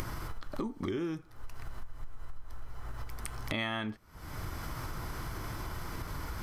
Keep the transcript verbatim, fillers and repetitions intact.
Ooh, uh. And